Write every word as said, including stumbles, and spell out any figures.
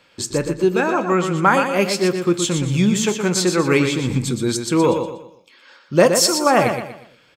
is that the developers might actually put some user consideration into this tool. Let's select